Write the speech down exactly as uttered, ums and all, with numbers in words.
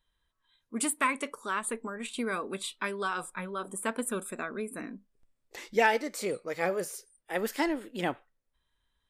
We're just back to classic Murder, She Wrote, which I love. I love this episode for that reason. Yeah, I did too. Like I was, I was kind of, you know,